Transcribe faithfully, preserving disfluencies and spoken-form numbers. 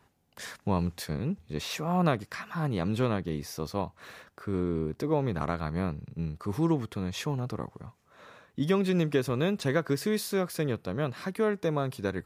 뭐 아무튼 이제 시원하게 가만히 얌전하게 있어서 그 뜨거움이 날아가면 음, 그 후로부터는 시원하더라고요. 이경진님께서는 제가 그 스위스 학생이었다면 학교할 때만 기다릴